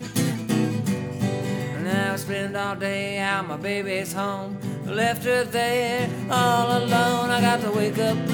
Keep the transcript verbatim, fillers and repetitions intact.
Now I spend all day out, my baby's home. Left her there all alone. I got the wake up